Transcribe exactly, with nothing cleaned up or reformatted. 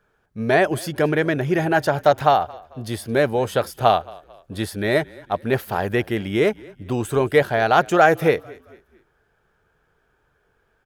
میں اسی کمرے میں نہیں رہنا چاہتا تھا جس میں وہ شخص تھا جس نے اپنے فائدے کے لیے دوسروں کے خیالات چرائے تھے۔